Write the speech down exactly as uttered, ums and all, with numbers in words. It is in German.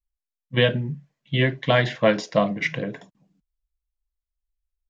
werden hier gleichfalls dargestellt.